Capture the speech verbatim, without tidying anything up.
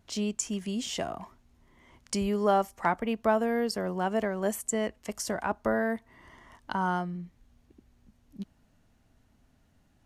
G T V show? Do you love Property Brothers or Love It or List It, Fixer Upper? Um,